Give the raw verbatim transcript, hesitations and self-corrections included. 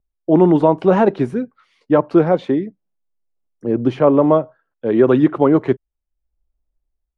onun uzantılı herkesi yaptığı her şeyi e, dışarılama e, ya da yıkma, yok etme